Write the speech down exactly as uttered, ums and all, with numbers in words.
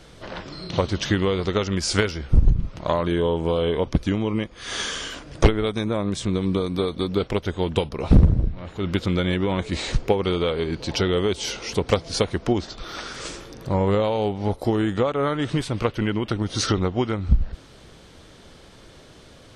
praktički, da kažem, i sveži, ali ovaj, opet i umorni. Prvi radni dan mislim da, da, da, da je protekao dobro. Ako je bitno da nije bilo nekih povreda i čega već, što prati svaki put. Ove, a oko igara na njih nisam pratio nijednu utakmicu, iskreno da budem.